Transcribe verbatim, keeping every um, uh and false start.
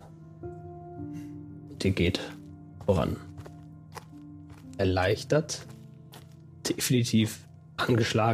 Und ihr geht voran. Erleichtert, definitiv angeschlagen.